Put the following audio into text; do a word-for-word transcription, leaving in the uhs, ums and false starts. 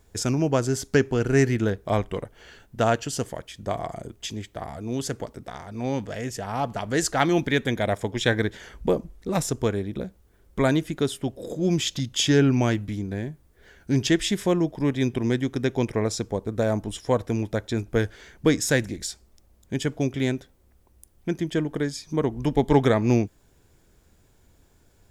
să nu mă bazez pe părerile altora. Da, ce o să faci? Da, cine știu, da, nu se poate, da, nu, vezi, a, da, vezi că am eu un prieten care a făcut și a greșit. Bă, lasă părerile, planifică-ți tu cum știi cel mai bine, începi și fă lucruri într-un mediu cât de controlat se poate, de-aia am pus foarte mult accent pe, băi, side gigs. Încep cu un client, în timp ce lucrezi, mă rog, după program, nu...